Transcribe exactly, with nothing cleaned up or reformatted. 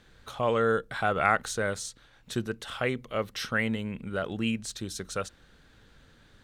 color have access to the type of training that leads to success?